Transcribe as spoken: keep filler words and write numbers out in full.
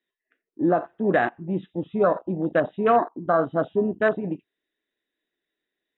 Lectura, discussió i votació dels assumptes i dictàmens.